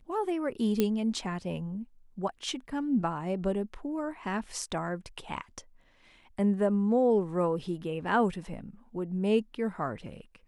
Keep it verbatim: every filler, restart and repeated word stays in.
While they were eating and chatting, what should come by but a poor half-starved cat, and the moll row he gave out of him would make your heart ache.